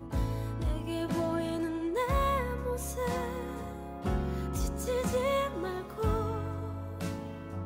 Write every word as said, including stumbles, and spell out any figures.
내게 보이는 내 모습 지치지 말고